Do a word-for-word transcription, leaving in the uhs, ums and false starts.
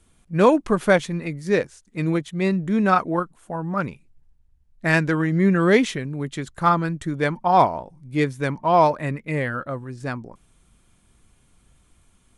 No profession exists in which men do not work for money, and the remuneration which is common to them all gives them all an air of resemblance.